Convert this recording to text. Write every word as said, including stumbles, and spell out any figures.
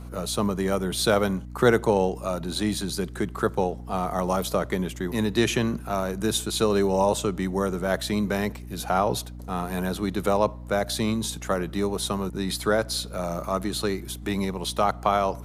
uh, some of the other seven critical uh, diseases that could cripple uh, our livestock industry. In addition, uh, this facility will also be where the vaccine bank is housed. Uh, and as we develop vaccines to try to deal with some of these threats, uh, obviously being able to stockpile